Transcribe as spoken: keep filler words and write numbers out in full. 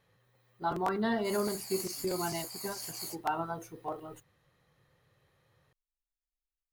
L'Almoina era una institució benèfica que s'ocupava del suport dels pobres.